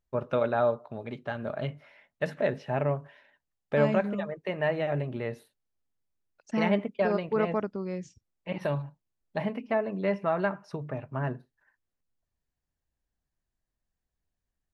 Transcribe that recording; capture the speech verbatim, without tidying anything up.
por todo lado como gritando. Eh, es súper charro, pero Ay, no. O prácticamente nadie habla inglés. Y la sea, gente que habla todo puro inglés, portugués. eso, la gente que habla inglés lo habla súper mal.